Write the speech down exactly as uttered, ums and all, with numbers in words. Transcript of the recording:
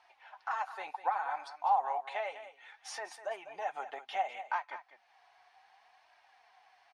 I think rhymes are okay, since they never decay. I could